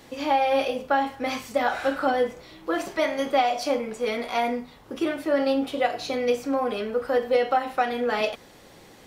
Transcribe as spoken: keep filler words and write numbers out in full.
His hair is both messed up because we've spent the day at Chedington and we couldn't film an introduction this morning because we were both running late.